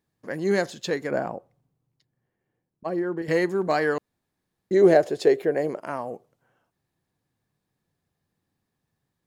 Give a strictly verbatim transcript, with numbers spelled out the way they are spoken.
and you have to take it out. By your behavior, by your you have to take your name out.